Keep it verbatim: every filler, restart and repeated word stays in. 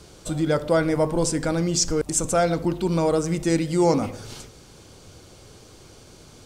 Обсудили актуальные вопросы экономического и социально-культурного развития региона.